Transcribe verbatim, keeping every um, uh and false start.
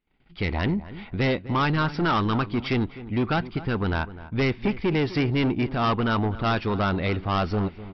Gelen ve manasını anlamak için lügat kitabına ve fikr ile zihnin itabına muhtaç olan elfazın